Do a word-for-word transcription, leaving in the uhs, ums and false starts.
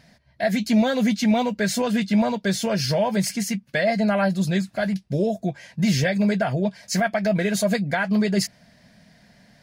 É vitimando, vitimando pessoas, vitimando pessoas jovens que se perdem na Laje dos Negros por causa de porco, de jegue no meio da rua. Você vai pra Gameleira, só vê gado no meio da...